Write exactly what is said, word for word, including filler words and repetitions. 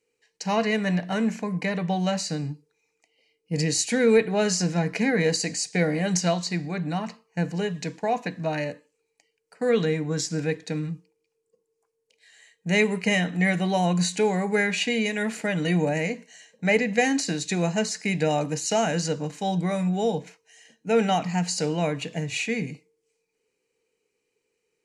taught him an unforgettable lesson. It is true it was a vicarious experience, else he would not have lived to profit by it. Curly was the victim. They were camped near the log store where she, in her friendly way, made advances to a husky dog the size of a full-grown wolf, though not half so large as she.